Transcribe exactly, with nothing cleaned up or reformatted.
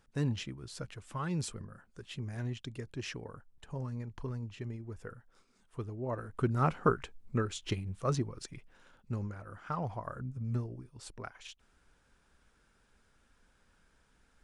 Then she was such a fine swimmer that she managed to get to shore, towing and pulling Jimmy with her, for the water could not hurt Nurse Jane Fuzzy Wuzzy, no matter how hard the mill wheel splashed.